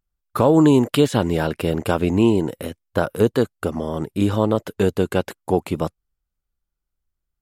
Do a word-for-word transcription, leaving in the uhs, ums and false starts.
Kauniin kesän jälkeen kävi niin, että Ötökkämaan ihanat ötökät kokivat